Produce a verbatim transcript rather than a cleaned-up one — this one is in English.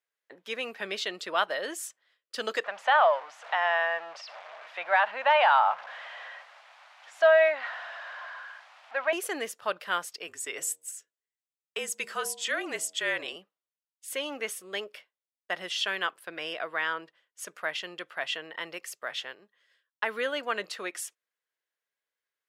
giving permission to others to look at themselves and figure out who they are. So the reason this podcast exists is because during this journey, seeing this link that has shown up for me around suppression, depression, and expression, I really wanted to explore